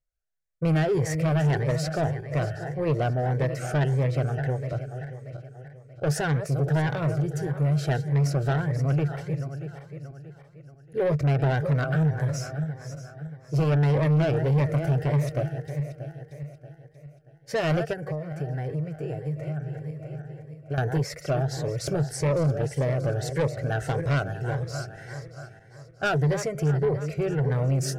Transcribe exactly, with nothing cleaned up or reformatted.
Mina iskalla händer skakar och illamåendet sköljer genom kroppen. Och samtidigt har jag aldrig tidigare känt mig så varm och lycklig. Låt mig bara kunna andas. Ge mig en möjlighet att tänka efter. Kärleken kom till mig i mitt eget hem. Bland disktrasor, smutsiga underkläder och spruckna champagneglas. Alldeles intill bokhyllorna och min